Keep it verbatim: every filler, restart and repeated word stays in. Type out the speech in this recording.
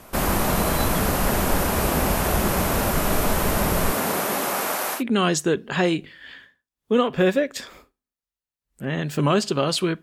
Recognise that, hey, we're not perfect. And for most of us, we're